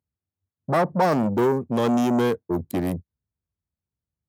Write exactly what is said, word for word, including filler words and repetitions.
Kpakpando nọ n'ime okirikiri